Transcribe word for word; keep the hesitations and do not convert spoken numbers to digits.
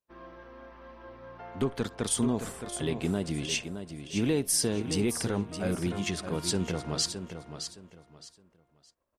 Доктор Тарсунов Олег Геннадьевич является директором аюрведического центра в Москве.